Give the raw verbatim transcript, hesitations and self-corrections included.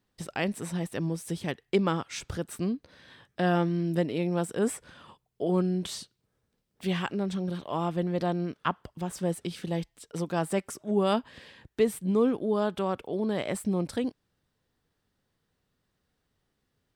das eins, das heißt, er muss sich halt immer spritzen, ähm, wenn irgendwas ist. Und wir hatten dann schon gedacht, oh, wenn wir dann ab, was weiß ich, vielleicht sogar sechs Uhr bis null Uhr dort ohne Essen und Trinken